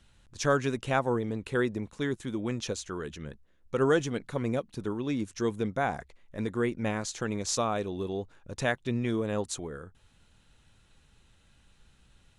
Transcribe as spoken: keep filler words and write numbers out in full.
The charge of the cavalrymen carried them clear through the Winchester regiment, but a regiment coming up to the relief drove them back, and the great mass, turning aside a little, attacked anew and elsewhere.